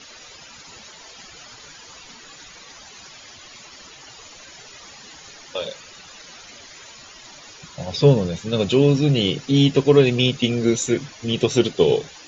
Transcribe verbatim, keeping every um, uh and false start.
はい。あ、そうなんですね。なんか上手に、いいところでミーティングす、ミートすると、